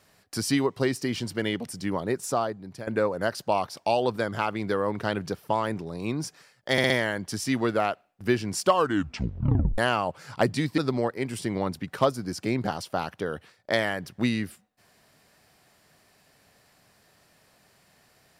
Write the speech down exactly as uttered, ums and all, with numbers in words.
to see what PlayStation's been able to do on its side, Nintendo and Xbox, all of them having their own kind of defined lanes, and to see where that vision started now. I do think the more interesting ones because of this Game Pass factor, and we've